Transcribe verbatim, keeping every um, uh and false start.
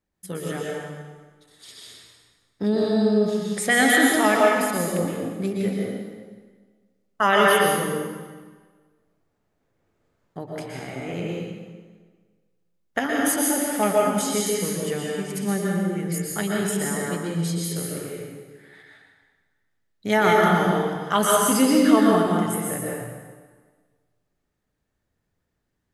soracağım. Hmm, sen aslında tarih mi sordun? Neydi? Tarih sordum. Okey. Ben bu sefer farklı bir şey soracağım. Büyük ihtimalle bilmiyorsun. Ay neyse ya bildiğim bir şey sorayım. Ya aspirin ham maddesi.